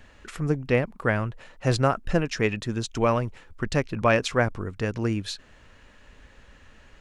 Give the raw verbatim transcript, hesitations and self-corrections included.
from the damp ground has not penetrated to this dwelling, protected by its wrapper of dead leaves.